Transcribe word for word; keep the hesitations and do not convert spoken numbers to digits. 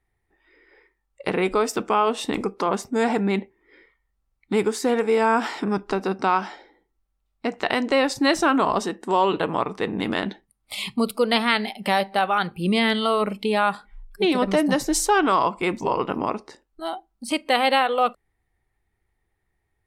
erikoistapaus, niin kuin tuosta myöhemmin niin kuin selviää, mutta tota, että entä jos ne sanoo sit Voldemortin nimen? Mut kun nehän käyttää vaan Pimeän Lordia. Niin, mutta entäs ne sanookin Voldemort? No, sitten heidän luo